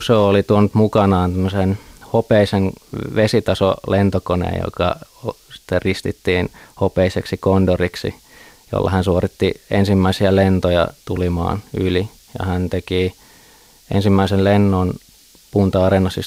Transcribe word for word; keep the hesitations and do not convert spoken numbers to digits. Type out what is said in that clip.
Crusoe oli tuonut mukanaan tämmöisen hopeisen vesitasolentokoneen, joka sitten ristittiin hopeiseksi kondoriksi, jolla hän suoritti ensimmäisiä lentoja tulimaan yli. Ja hän teki ensimmäisen lennon Punta Arenas